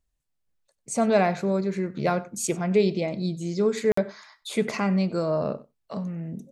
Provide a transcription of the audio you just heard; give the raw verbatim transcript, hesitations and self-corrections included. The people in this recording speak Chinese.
相对来说就是比较喜欢这一点，以及就是去看那个嗯